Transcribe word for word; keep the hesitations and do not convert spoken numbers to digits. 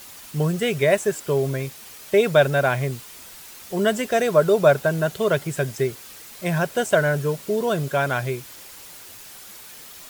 मुंहिंजे gas stove में टे बर्नर आहिनि। उन जे करे वॾो बर्तन नथो रखी सघिजे ऐं हथ सड़ण जो पूरो इम्कान आहे।